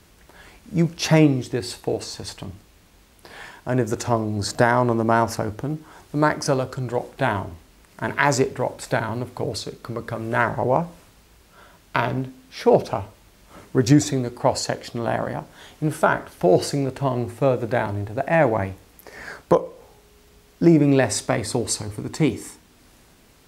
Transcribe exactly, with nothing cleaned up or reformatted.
You change this force system. And if the tongue's down and the mouth's open, the maxilla can drop down. And as it drops down, of course, it can become narrower and shorter, reducing the cross-sectional area, in fact, forcing the tongue further down into the airway, but leaving less space also for the teeth.